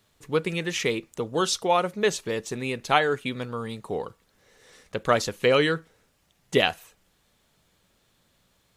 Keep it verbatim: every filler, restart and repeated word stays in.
whipping into shape the worst squad of misfits in the entire human Marine Corps. The price of failure? Death.